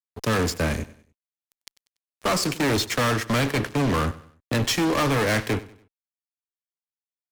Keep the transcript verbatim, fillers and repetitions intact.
Thursday. Prosecutors charged Micah Coomer and two other active